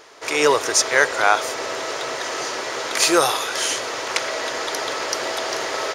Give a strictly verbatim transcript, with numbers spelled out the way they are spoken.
scale of this aircraft. Gosh.